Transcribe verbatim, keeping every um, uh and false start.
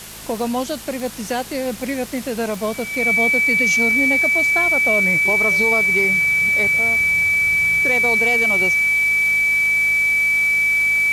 Кога можат приватните да работят, ке работят и дежурни, нека постават они. Образуват ги. Ето, треба одредено да